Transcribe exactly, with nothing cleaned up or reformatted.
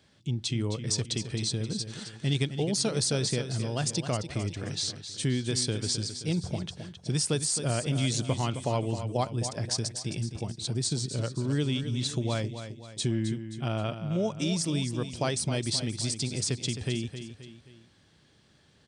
into your S F T P service, and you can also associate an elastic I P address to the service's endpoint. So this lets uh, end users behind firewalls whitelist access to the endpoint. So this is a really useful way to uh, more easily replace maybe some existing S F T P